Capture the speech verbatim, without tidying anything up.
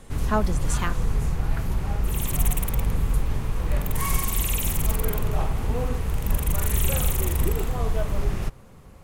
How does this happen?